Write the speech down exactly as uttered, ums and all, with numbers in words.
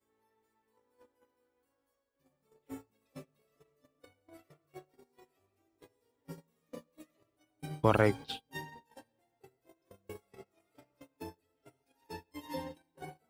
Correcto.